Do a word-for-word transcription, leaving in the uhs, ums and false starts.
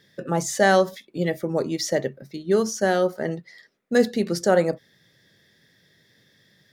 myself, you know, from what you've said for yourself and most people starting a